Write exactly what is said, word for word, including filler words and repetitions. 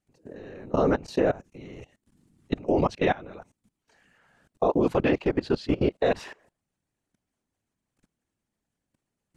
øh, noget man ser i, i den romerske jernalder. Og ud fra det kan vi så sige, at